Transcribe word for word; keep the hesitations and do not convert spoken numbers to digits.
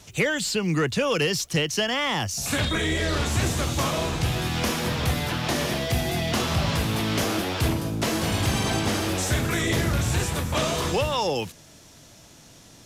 Here's some gratuitous tits and ass. Simply irresistible. Simply irresistible. Whoa.